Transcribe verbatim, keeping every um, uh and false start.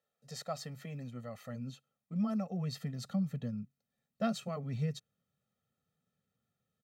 discussing feelings with our friends, we might not always feel as confident. That's why we're here to